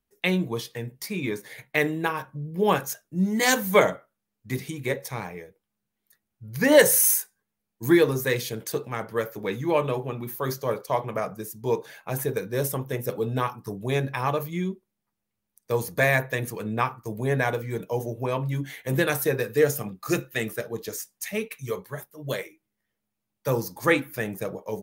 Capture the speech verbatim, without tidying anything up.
anguish and tears, and not once, never did he get tired. This realization took my breath away. You all know when we first started talking about this book, I said that there's some things that would knock the wind out of you. Those bad things that would knock the wind out of you and overwhelm you. And then I said that there are some good things that would just take your breath away. Those great things that will